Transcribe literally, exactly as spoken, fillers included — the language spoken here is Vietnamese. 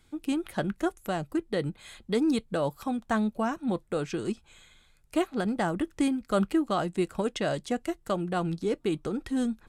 kiến khẩn cấp và quyết định để nhiệt độ không tăng quá một độ rưỡi. Các lãnh đạo đức tin còn kêu gọi việc hỗ trợ cho các cộng đồng dễ bị tổn thương